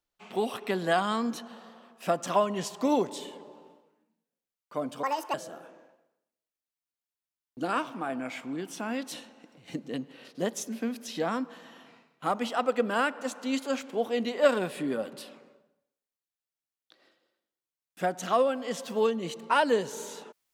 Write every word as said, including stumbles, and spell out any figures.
Spruch gelernt, Vertrauen ist gut, Kontrolle ist besser. Nach meiner Schulzeit, in den letzten fünfzig Jahren, habe ich aber gemerkt, dass dieser Spruch in die Irre führt. Vertrauen ist wohl nicht alles,